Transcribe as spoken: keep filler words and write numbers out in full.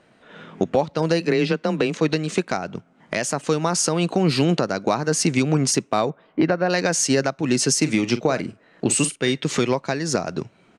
O portão da igreja também foi danificado. Essa foi uma ação em conjunta da Guarda Civil Municipal e da Delegacia da Polícia Civil de Coari. O suspeito foi localizado.